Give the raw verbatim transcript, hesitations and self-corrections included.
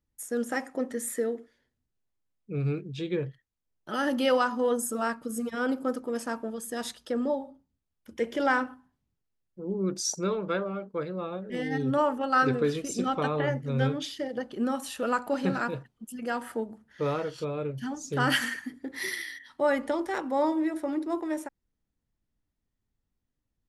Você não sabe o que aconteceu? Uhum, diga. Eu larguei o arroz lá cozinhando enquanto eu conversava com você, acho que queimou. Vou ter que ir lá. Putz, não, vai lá, corre lá É, e não, vou lá, meu depois a gente filho. se Não, tá até fala. dando um Uhum, cheiro aqui. Nossa, deixa eu lá correr lá, desligar o fogo. claro, claro, Então tá. sim. Oi, então tá bom, viu? Foi muito bom conversar.